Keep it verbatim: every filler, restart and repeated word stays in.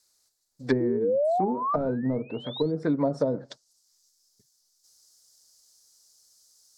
Del sur al norte, o sea, ¿cuál es el más alto?